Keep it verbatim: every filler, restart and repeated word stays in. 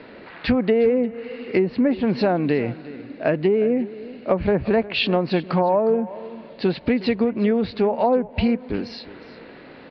Today is Mission Sunday, a day of reflection on the call to spread the good news to all peoples.